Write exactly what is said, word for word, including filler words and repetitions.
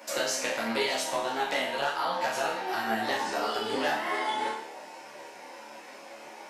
que també es poden aprendre al casal en el llarg de la temporada.